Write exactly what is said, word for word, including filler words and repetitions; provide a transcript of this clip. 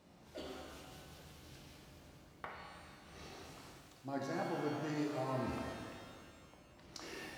My example would be, um,